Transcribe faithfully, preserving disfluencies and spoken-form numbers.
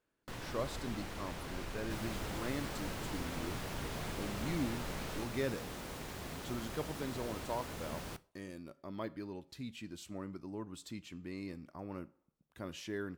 Trust and be confident that it is granted to you, and you will get it. So there's a couple things I want to talk about, and I might be a little teachy this morning, but the Lord was teaching me, and I want to kind of share and